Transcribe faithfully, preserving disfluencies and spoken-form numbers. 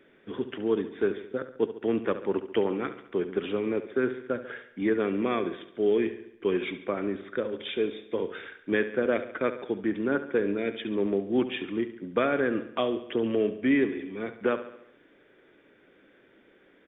otvori cesta od Ponta Portona, to je državna cesta, i jedan mali spoj, to je županijska od šesto metara, kako bi na taj način omogućili barem automobilima da